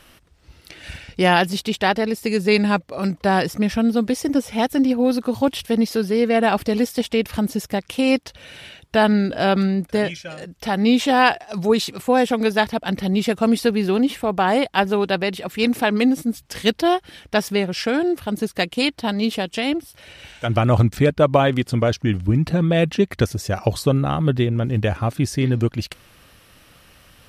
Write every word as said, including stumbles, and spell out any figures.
Ja, als ich die Starterliste gesehen habe, und da ist mir schon so ein bisschen das Herz in die Hose gerutscht, wenn ich so sehe, wer da auf der Liste steht. Franziska Keith, dann ähm, Tanisha. Der, Tanisha, wo ich vorher schon gesagt habe, an Tanisha komme ich sowieso nicht vorbei. Also da werde ich auf jeden Fall mindestens Dritte. Das wäre schön. Franziska Keith, Tanisha James. Dann war noch ein Pferd dabei, wie zum Beispiel Winter Magic. Das ist ja auch so ein Name, den man in der Hafi-Szene wirklich